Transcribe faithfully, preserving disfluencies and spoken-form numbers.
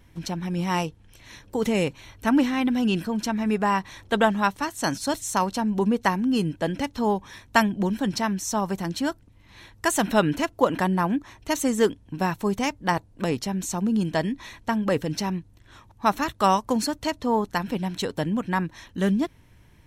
không trăm hai mươi hai. Cụ thể, tháng mười hai năm hai nghìn không trăm hai mươi ba, Tập đoàn Hòa Phát sản xuất sáu trăm bốn mươi tám nghìn tấn thép thô, tăng bốn phần trăm so với tháng trước. Các sản phẩm thép cuộn cán nóng, thép xây dựng và phôi thép đạt bảy trăm sáu mươi nghìn tấn, tăng bảy phần trăm. Hòa Phát có công suất thép thô tám phẩy năm triệu tấn một năm, lớn nhất